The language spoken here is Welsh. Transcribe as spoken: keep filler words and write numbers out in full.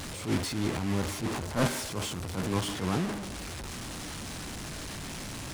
trwy ti am werthu popeth dros y bythefnos gyfan.